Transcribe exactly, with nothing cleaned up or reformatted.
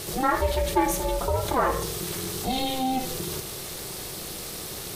nada que eu tivesse me encontrado. E